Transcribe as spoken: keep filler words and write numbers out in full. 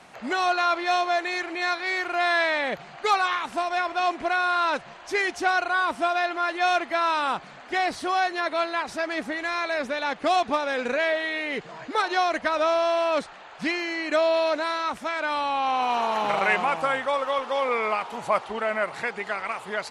No la vio venir ni Aguirre. Golazo de Abdón Prat. Chicharrazo del Mallorca, que sueña con las semifinales de la Copa del Rey. Mallorca dos, Girona cero. Remata y gol, gol, gol. A tu factura energética, gracias.